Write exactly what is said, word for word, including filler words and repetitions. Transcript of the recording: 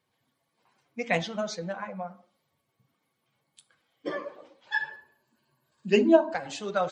你感受到神的爱吗？人要感受到